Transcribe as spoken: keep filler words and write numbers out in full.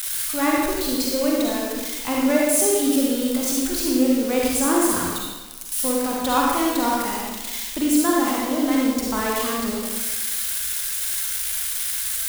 Gran put him to the window, and read so eagerly that he pretty nearly read his eyes out, for it got darker and darker, but his mother had no money to buy a candle.